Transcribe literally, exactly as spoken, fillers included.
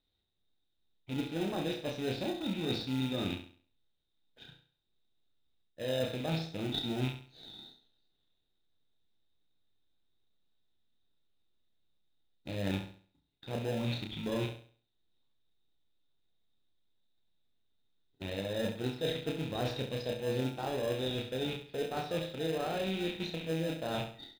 Ele foi uma vez para a seleção ou foi duas, se não me engano? É, foi bastante, né? É, acabou muito futebol. É, por isso que a FIFA que Vasco quer pra se aposentar logo. Ele foi, foi pra sofrer lá e ele quis se aposentar.